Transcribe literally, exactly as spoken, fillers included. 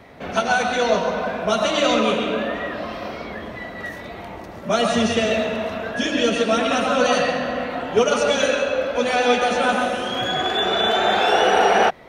輝きを増せるように邁進して準備をしてまいりますので、よろしくお願いをいたします。